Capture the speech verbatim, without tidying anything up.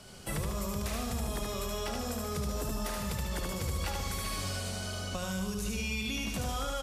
पाउँथिली त